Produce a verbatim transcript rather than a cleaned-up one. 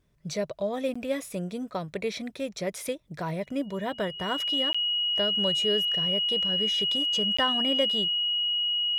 जब all India singing competition के जज से गायक ने बुरा बर्ताव किया तब मुझे उस गायक के भविष्य की चिंता होने लगी।